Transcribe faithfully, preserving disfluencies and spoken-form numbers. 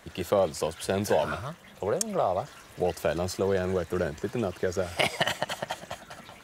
Ikke födelsedagspresent sa vi. Då blev hon glad, va? Våtfällan slog igen rätt ordentligt i natt, kan jag säga.